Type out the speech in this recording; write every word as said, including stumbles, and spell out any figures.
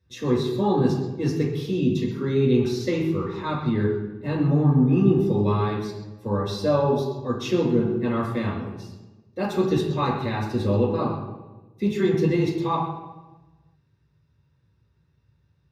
Choicefulness is the key to creating safer, happier, and more meaningful lives for ourselves, our children, and our families. That's what this podcast is all about. Featuring today's top